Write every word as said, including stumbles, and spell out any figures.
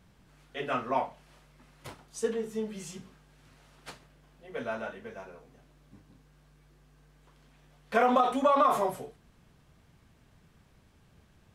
est dans l'homme. C'est les invisibles. Karamba Touba ma fanfo.